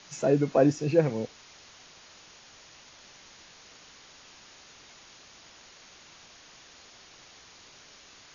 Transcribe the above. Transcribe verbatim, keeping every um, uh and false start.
sair do Paris Saint-Germain.